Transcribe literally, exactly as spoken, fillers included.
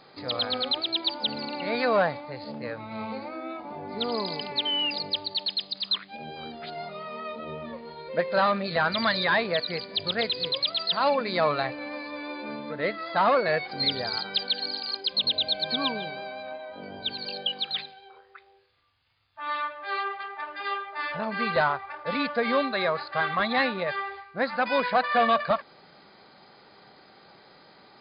Joa, e io a este io Beklaw Milano man jij het is Suret Saul jola Suret Saul het Mila Tu Nou Mila Rīta junda jau skan man jāiet Nu es dabūšu atkal no kap